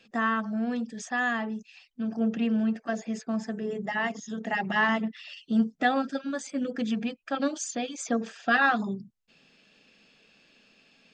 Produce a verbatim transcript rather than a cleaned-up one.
adaptar muito, sabe? Não cumprir muito com as responsabilidades do trabalho. Então, eu tô numa sinuca de bico que eu não sei se eu falo.